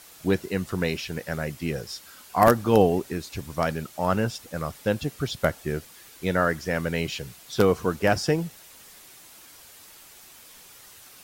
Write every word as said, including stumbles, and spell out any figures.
with information and ideas. Our goal is to provide an honest and authentic perspective in our examination. So if we're guessing,